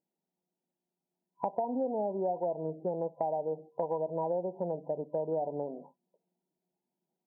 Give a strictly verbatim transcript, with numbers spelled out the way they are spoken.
A cambio no había guarniciones árabes o gobernadores en el territorio armenio.